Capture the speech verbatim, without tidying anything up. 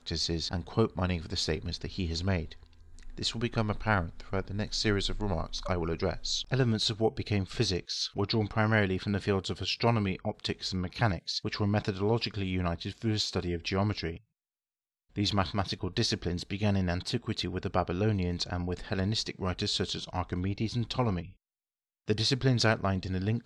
practices and quote mining for the statements that he has made. This will become apparent throughout the next series of remarks I will address. Elements of what became physics were drawn primarily from the fields of astronomy, optics and mechanics, which were methodologically united through the study of geometry. These mathematical disciplines began in antiquity with the Babylonians and with Hellenistic writers such as Archimedes and Ptolemy. The disciplines outlined in the linked